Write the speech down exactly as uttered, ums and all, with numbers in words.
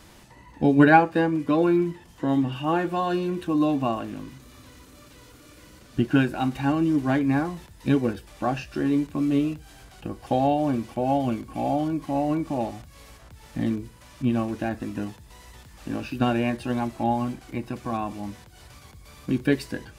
or without them going from high volume to low volume. Because I'm telling you right now, it was frustrating for me to call and call and call and call and call. And you know what that can do. You know, she's not answering, I'm calling, it's a problem. We fixed it.